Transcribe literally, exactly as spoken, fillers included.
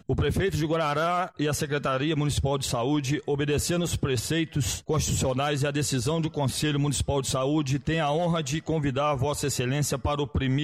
O prefeito de Guarará e a Secretaria Municipal de Saúde, obedecendo os preceitos constitucionais e a decisão do Conselho Municipal de Saúde, têm a honra de convidar a Vossa Excelência para o primeiro